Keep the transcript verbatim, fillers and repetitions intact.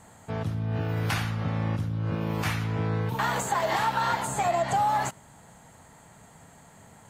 Salamat, Senator!